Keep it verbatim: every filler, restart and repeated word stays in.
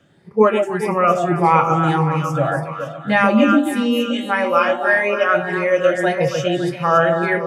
poured it from somewhere else you bought on the online store. Now, you can see in my library down here, there's like a shaped card here.